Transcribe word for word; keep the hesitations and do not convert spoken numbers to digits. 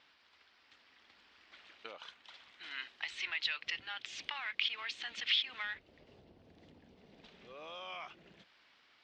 Ugh. Hmm, I see my joke did not spark your sense of humor. Ugh.